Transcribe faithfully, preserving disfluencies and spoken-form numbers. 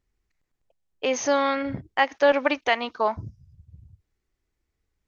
Es un actor británico.